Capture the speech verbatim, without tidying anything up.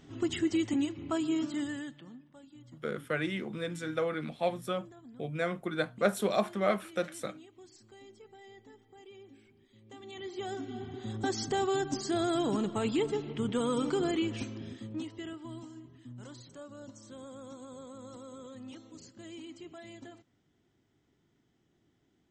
وجودي فريق وبننزل دوري المحافظة وبنعمل كل ده، بس وقفت بقى في ثالثة سنة.